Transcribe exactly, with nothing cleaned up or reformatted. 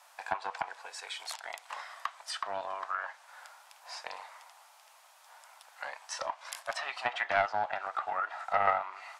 that comes up on your PlayStation screen. Let's scroll over, see. Right, so that's how you connect your Dazzle and record. Um,